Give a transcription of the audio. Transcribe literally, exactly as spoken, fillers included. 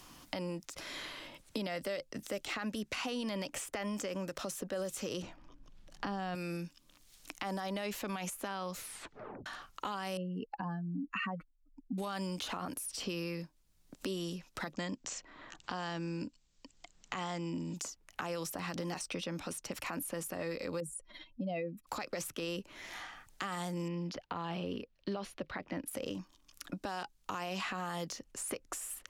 And, you know, there, there can be pain in extending the possibility. Um, and I know for myself, I um, had one chance to be pregnant. Um, and I also had an estrogen positive cancer. So it was, you know, quite risky. And I lost the pregnancy. But I had six